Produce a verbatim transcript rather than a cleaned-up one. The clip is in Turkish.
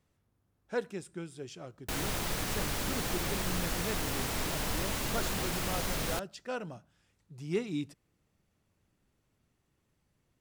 Herkes gözyaşı akıtıyor. Sen kırk yıldır milletine diyor. Başında bir matem daha çıkarma diye itiraz